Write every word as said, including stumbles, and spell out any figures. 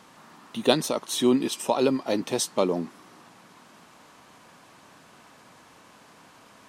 Die ganze Aktion ist vor allem ein Testballon.